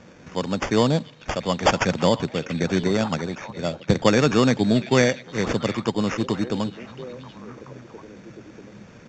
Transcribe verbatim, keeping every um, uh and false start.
formazione, è stato anche sacerdote, poi ha cambiato idea, magari era, per quale ragione, comunque è soprattutto conosciuto Vito Mancuso.